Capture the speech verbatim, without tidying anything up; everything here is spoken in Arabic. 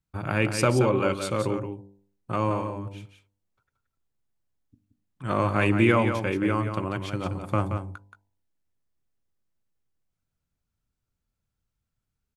هيكسبوا ولا يخسروا؟ اه. اه، هيبيعوا مش هيبيعوا، انت مالكش دعوة، فاهمك.